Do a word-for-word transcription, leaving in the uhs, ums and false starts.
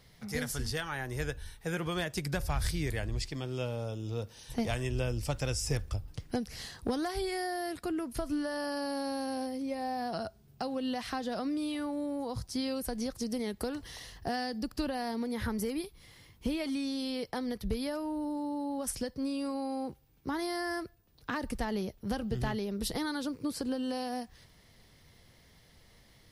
كثيرة في الجامعة يعني هذا هذا ربما يعطيك دفعة خير يعني مش كما يعني الفترة السابقة. فهمت والله الكل بفضل هي أول حاجة أمي وأختي وصديقتي الدنيا الكل. الدكتورة منيا حمزاوي هي اللي أمنت بيا ووصلتني ومعناها عاركت عليا ضربت عليا باش أنا نجمت نوصل لل